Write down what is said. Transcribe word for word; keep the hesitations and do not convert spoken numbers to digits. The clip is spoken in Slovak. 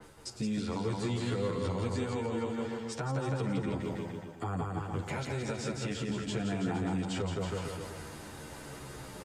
z hovedzích, z hovedzieho loju, stále je to mydlo. Áno, každé je zase tiež určené na niečo.